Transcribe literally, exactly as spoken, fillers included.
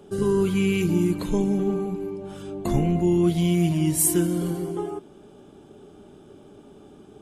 不异空，空不异色。